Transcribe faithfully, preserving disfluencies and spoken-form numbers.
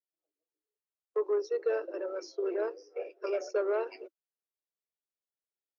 Ruguziga arabasura abasaba